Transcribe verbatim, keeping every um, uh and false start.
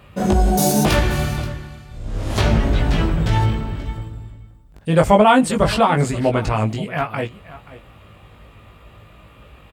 In der Formel eins überschlagen sich momentan die Ereignisse.